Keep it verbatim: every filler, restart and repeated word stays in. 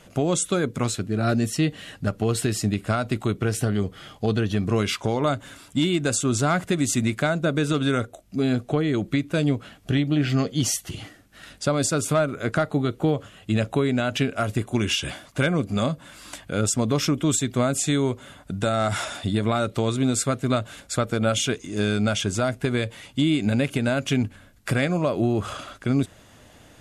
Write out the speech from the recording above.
Postoje prosvjetni radnici, da postoje sindikati koji predstavljaju određen broj škola i da su zahtjevi sindikata, bez obzira koji je u pitanju, približno isti. Samo je sad stvar kako ga ko i na koji način artikuliše. Trenutno smo došli u tu situaciju da je vlada to ozbiljno shvatila, shvatila naše, naše zahtjeve i na neki način krenula u... Krenula